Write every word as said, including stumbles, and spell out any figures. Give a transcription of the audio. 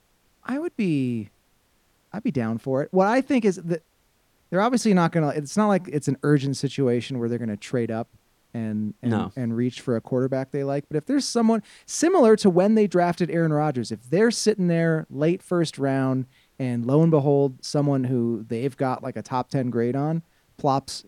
I would be, I'd be down for it. What I think is that they're obviously not going to, it's not like it's an urgent situation where they're going to trade up and and, no. and reach for a quarterback they like. But if there's someone similar to when they drafted Aaron Rodgers, if they're sitting there late first round and lo and behold, someone who they've got like a top ten grade on plops